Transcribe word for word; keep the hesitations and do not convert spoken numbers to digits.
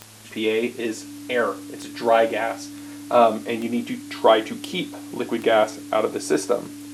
P A is air. It's dry gas. Um, and you need to try to keep liquid gas out of the system.